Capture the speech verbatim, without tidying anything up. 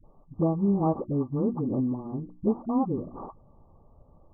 Then he had a virgin in mind is obvious.